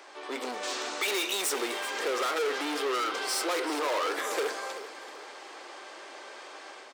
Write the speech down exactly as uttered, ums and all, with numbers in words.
we can beat it easily, because I heard these were slightly hard.